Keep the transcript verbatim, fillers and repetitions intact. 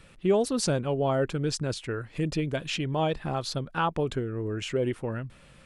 He also sent a wire to Miss Nestor, hinting that she might have some apple turnovers ready for him.